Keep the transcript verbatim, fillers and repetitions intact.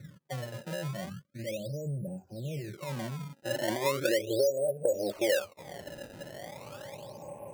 de la renda americana en el